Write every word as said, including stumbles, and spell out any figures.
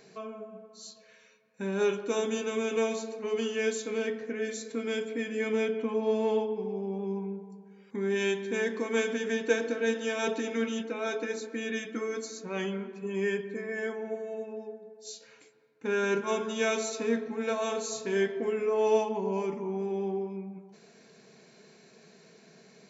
per Dominum nostrum Iesum Christum Filium tuum, qui tecum vivit et regnat in unitate Spiritus Sancti Deus, per omnia saecula saeculorum.